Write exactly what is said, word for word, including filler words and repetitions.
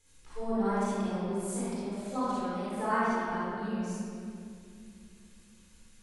Poor Nightingale was set in a flutter of anxiety about news.